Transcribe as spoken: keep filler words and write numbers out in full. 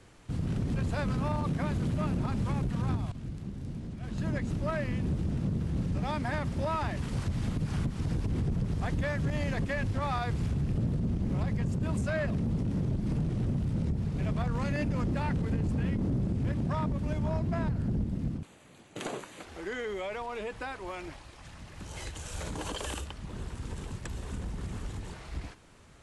Just having all kinds of fun hot rodding around. And I should explain that I'm half blind. I can't read, I can't drive, but I can still sail. And if I run into a dock with this thing, it probably won't matter. But ooh, I don't want to hit that one.